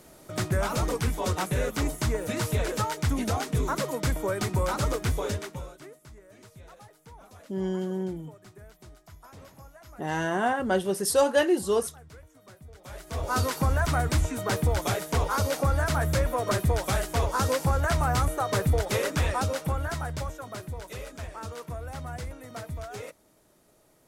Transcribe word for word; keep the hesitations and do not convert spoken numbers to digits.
I don't go be for the devil. This year, this year, you don't do. I don't go be for anybody. I don't go be for anybody. Hum. Ah, mas você se organizou. I go collect my riches by force. I go collect my favor by force. I go collect my answer by force. I go collect my portion by force. I go collect my healing by force.